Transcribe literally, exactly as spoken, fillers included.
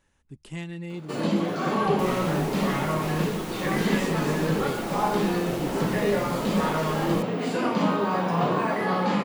The cannonade